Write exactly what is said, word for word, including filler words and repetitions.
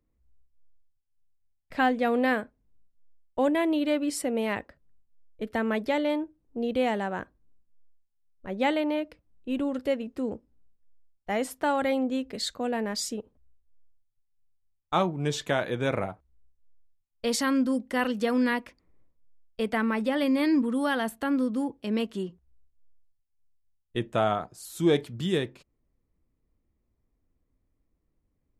Kal jauna, ona nire bi semeak, eta Maialen nire alaba. Maialenek hiru urte ditu, eta ez da oraindik eskolan hasi. Hau neska ederra. Esan du Karl jaunak, eta Maialenen burua laztandu du emeki. Eta zuek biek